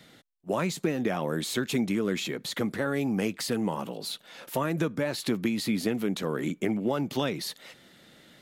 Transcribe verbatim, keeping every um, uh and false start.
Why spend hours searching dealerships, comparing makes and models? Find the best of B C's inventory in one place.